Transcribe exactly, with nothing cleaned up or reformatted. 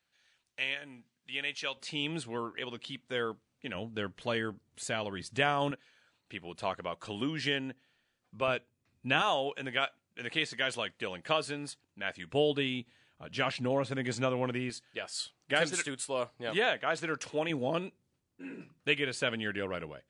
And the N H L teams were able to keep their, you know, their player salaries down. People would talk about collusion. But now, in the guy, in the case of guys like Dylan Cousins, Matthew Boldy, uh, Josh Norris, I think is another one of these. Yes. Guys Tim Stutzla. Yeah. yeah, guys that are twenty-one, they get a seven-year deal right away.